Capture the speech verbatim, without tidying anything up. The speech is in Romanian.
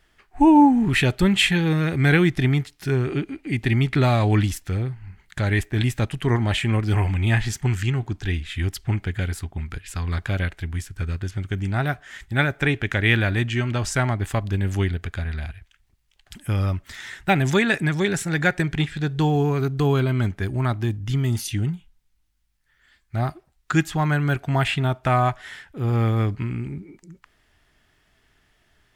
Uh, și atunci mereu îi trimit, îi trimit la o listă, care este lista tuturor mașinilor din România și spun vino cu trei și eu îți spun pe care să o cumperi sau la care ar trebui să te adaptezi, pentru că din alea, din alea trei pe care ele alege, eu îmi dau seama de fapt de nevoile pe care le are. Uh, da, nevoile, nevoile sunt legate în principiu de două, de două elemente. Una de dimensiuni, da? Câți oameni merg cu mașina ta, uh,